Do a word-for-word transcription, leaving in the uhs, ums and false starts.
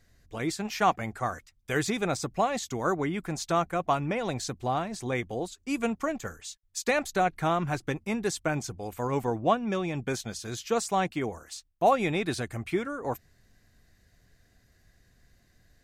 place and shopping cart. There's even a supply store where you can stock up on mailing supplies, labels, even printers. Stamps dot com has been indispensable for over one million businesses just like yours. All you need is a computer or